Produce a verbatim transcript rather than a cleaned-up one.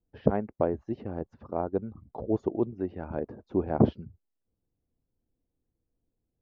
scheint bei Sicherheitsfragen große Unsicherheit zu herrschen.